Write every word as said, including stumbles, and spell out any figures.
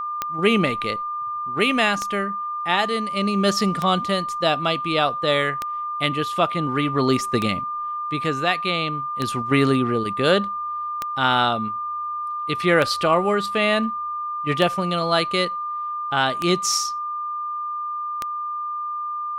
remake it, remaster, add in any missing content that might be out there, and just fucking re-release the game. Because that game is really, really good. Um, if you're a Star Wars fan, you're definitely going to like it. Uh, it's...